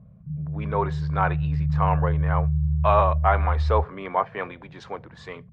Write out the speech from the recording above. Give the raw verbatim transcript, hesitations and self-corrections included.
we know this is not an easy time right now. Uh, I myself, me and my family, we just went through the same